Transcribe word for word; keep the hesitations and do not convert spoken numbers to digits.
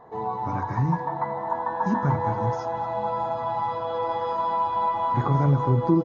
para caer y para perderse. Recordar la juventud